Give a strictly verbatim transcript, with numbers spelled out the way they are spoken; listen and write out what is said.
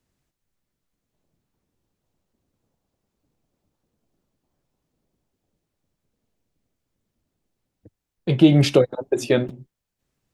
Gegensteuern ein bisschen.